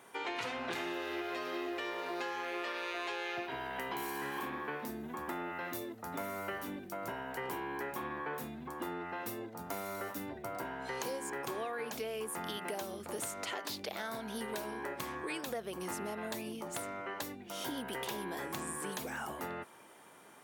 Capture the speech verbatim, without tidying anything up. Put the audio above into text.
Ego, this touchdown hero, reliving his memories, he became a zero.